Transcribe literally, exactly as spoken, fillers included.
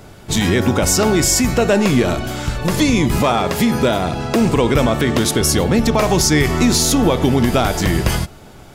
De Educação e Cidadania. Viva a Vida! Um programa feito especialmente para você e sua comunidade.